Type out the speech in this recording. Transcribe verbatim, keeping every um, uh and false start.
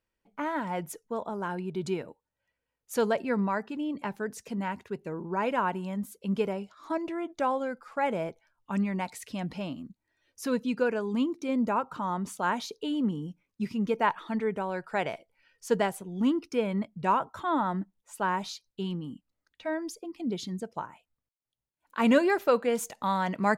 Ads will allow you to do. So let your marketing efforts connect with the right audience and get a one hundred dollars credit on your next campaign. So if you go to linkedin.com slash Amy, you can get that one hundred dollars credit. So that's linkedin.com slash Amy. Terms and conditions apply. I know you're focused on marketing